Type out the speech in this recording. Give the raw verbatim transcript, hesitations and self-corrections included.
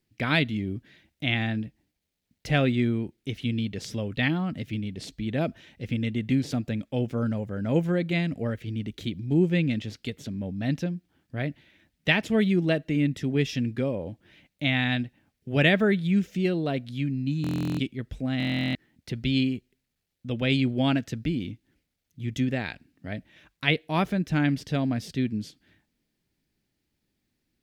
guide you and tell you if you need to slow down, if you need to speed up, if you need to do something over and over and over again, or if you need to keep moving and just get some momentum, right? That's where you let the intuition go. And whatever you feel like you need to get your plan to be the way you want it to be, you do that, right? I oftentimes tell my students,